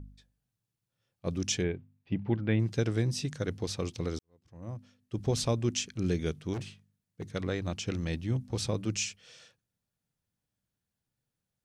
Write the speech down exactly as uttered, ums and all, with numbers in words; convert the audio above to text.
aduce tipuri de intervenții care pot să ajute la rezolvarea problemelor. Tu poți să aduci legături pe care le ai în acel mediu, poți să aduci